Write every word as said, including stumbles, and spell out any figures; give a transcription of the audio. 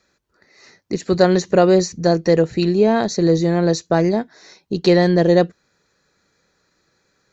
Disputant les proves d'halterofília es lesiona l'espatlla i queda en darrera posició.